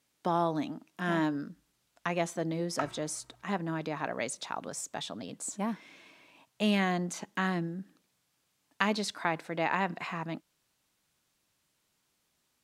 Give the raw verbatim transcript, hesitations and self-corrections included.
bawling. Yeah. Um, I guess the news of just, I have no idea how to raise a child with special needs. Yeah. And um, I just cried for days. I haven't